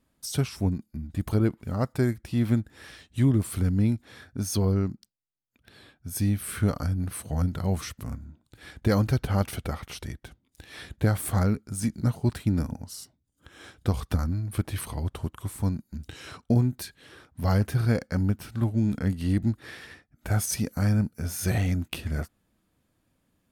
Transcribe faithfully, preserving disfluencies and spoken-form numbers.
ist verschwunden. Die Privatdetektivin Jule Fleming soll sie für einen Freund aufspüren, der unter Tatverdacht steht. Der Fall sieht nach Routine aus. Doch dann wird die Frau tot gefunden und weitere Ermittlungen ergeben, dass sie einem Serienkiller